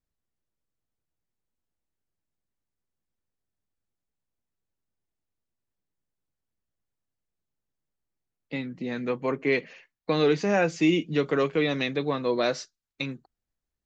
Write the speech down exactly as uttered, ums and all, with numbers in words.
Entiendo, porque cuando lo dices así, yo creo que obviamente cuando vas en